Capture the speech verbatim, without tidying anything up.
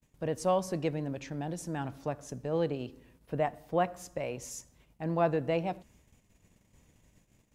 but it's also giving them a tremendous amount of flexibility for that flex space and whether they have